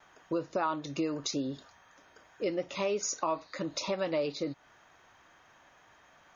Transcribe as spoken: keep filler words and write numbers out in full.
were found guilty in the case of contaminated